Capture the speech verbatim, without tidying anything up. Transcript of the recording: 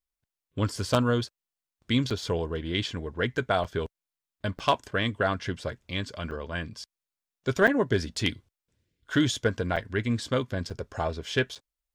Once the sun rose, beams of solar radiation would rake the battlefield and pop Thran ground troops like ants under a lens. The Thran were busy too. Crews spent the night rigging smoke vents at the prows of ships,